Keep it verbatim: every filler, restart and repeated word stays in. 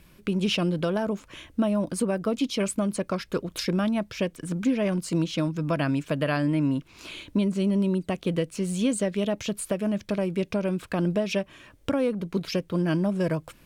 pięćdziesiąt dolarów mają złagodzić rosnące koszty utrzymania przed zbliżającymi się wyborami federalnymi. Między innymi takie decyzje zawiera przedstawiony wczoraj wieczorem w Canberrze projekt budżetu na nowy rok.